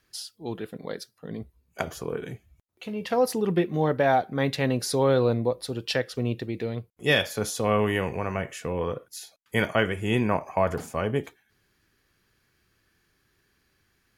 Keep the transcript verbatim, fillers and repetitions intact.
all different ways of pruning. Absolutely. Can you tell us a little bit more about maintaining soil and what sort of checks we need to be doing? Yeah, so soil, you want to make sure that it's in over here, not hydrophobic.